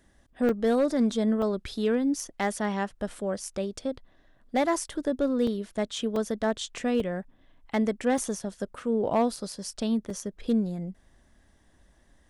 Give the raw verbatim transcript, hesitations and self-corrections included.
Her build and general appearance, as I have before stated, led us to the belief that she was a Dutch trader, and the dresses of the crew also sustained this opinion.